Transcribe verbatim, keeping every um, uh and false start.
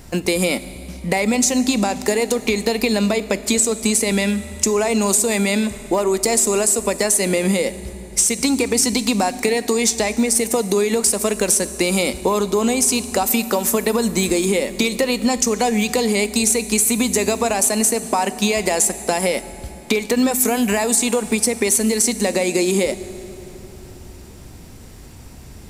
बनते हैं। डायमेंशन की बात करें तो टिल्टर की लंबाई पच्चीस सौ तीस एम एम, चौड़ाई नौ सौ एम एम और ऊंचाई सोलह सौ पचास एम एम है। सीटिंग कैपेसिटी की बात करें तो इस ट्रैक में सिर्फ दो ही लोग सफर कर सकते हैं और दोनों ही सीट काफी कंफर्टेबल दी गई है। टिल्टर इतना छोटा व्हीकल है कि इसे किसी भी जगह पर आसानी से पार्क किया जा सकता है। टिल्टर में फ्रंट ड्राइव सीट और पीछे पैसेंजर सीट लगाई गई है।